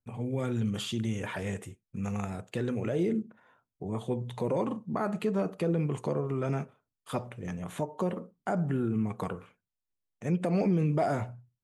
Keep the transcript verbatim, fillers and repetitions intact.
هو اللي ممشي لي حياتي ان انا اتكلم قليل واخد قرار، بعد كده اتكلم بالقرار اللي انا خدته، يعني افكر قبل ما اقرر. انت مؤمن بقى